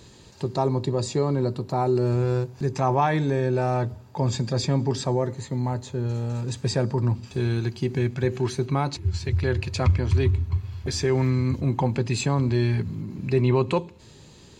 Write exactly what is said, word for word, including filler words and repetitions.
Total motivation et la total euh, le travail et la concentration pour savoir que c'est un match euh, spécial pour nous. L'équipe est prête pour ce match. C'est clair que Champions League, c'est une, une compétition de, de niveau top.